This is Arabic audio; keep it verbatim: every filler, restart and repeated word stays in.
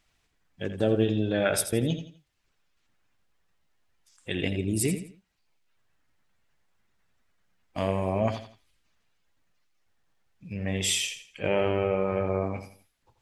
الدوري الاسباني، الانجليزي. اه ماشي. آه